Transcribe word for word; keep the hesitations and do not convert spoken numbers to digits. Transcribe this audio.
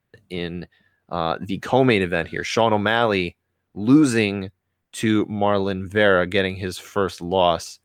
in uh, the co-main event here. Sean O'Malley losing to Marlon Vera, getting his first loss